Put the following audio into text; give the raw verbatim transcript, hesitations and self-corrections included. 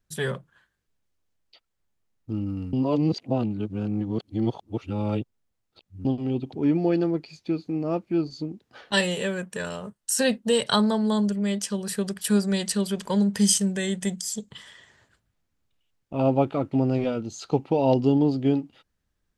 안녕하세요. Hmm. Bunlar nasıl bence ben bu gibi boş ya anlamıyorduk. Oyun mu oynamak istiyorsun? Ne yapıyorsun? Ay evet ya. Sürekli anlamlandırmaya çalışıyorduk, çözmeye çalışıyorduk. Onun peşindeydik. Aa bak aklıma ne geldi. Scope'u aldığımız gün